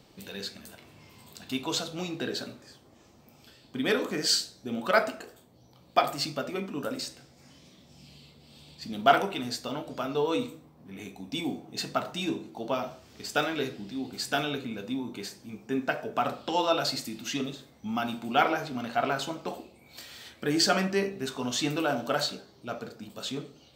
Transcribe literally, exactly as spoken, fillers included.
interés general. Aquí hay cosas muy interesantes. Primero, que es democrática, participativa y pluralista. Sin embargo, quienes están ocupando hoy el Ejecutivo, ese partido que copa, que está en el Ejecutivo, que está en el Legislativo y que intenta copar todas las instituciones, manipularlas y manejarlas a su antojo, precisamente desconociendo la democracia, la participación